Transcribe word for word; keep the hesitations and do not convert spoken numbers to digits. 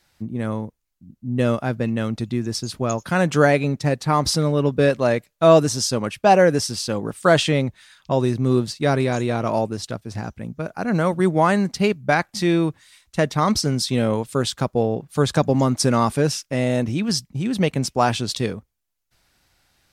you know, no, I've been known to do this as well, kind of dragging Ted Thompson a little bit, like, oh, this is so much better. This is so refreshing. All these moves, yada, yada, yada, all this stuff is happening. But I don't know, rewind the tape back to Ted Thompson's, you know, first couple, first couple months in office, and he was, he was making splashes too.